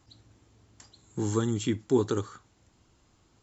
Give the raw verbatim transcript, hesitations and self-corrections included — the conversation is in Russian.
вонючий потрох